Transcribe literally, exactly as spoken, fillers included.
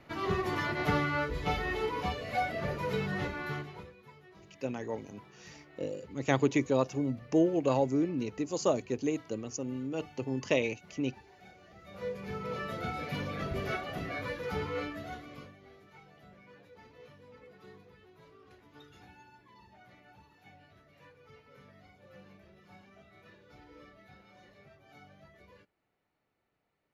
Den här gången. Man kanske tycker att hon borde ha vunnit i försöket lite, men sen mötte hon tre knick.